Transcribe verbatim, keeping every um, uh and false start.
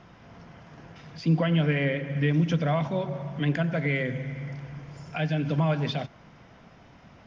Cinco años de, de mucho trabajo. Me encanta que hayan tomado el desafío.